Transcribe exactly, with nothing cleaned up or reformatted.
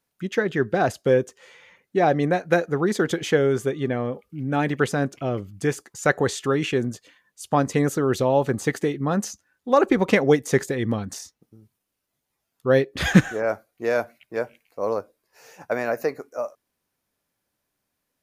you tried your best, but yeah, I mean, that, that the research that shows that, you know, ninety percent of disc sequestrations spontaneously resolve in six to eight months. A lot of people can't wait six to eight months. Right. yeah. Yeah. Yeah, totally. I mean, I think, uh,